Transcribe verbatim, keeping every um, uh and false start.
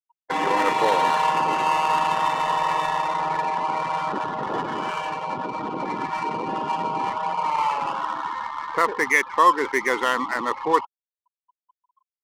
Tough to get focused because I'm, I'm a fourth